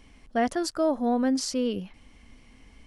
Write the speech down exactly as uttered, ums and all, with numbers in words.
Let us go home and see.